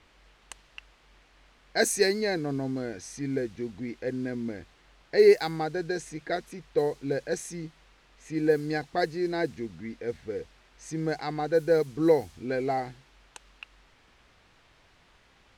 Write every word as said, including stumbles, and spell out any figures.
Esia nye nɔnɔme si le dzogoe ene me eye amadede sikatitɔ le esi si le mia kpadzi na dzogoe eve si me amadede blɔ le la.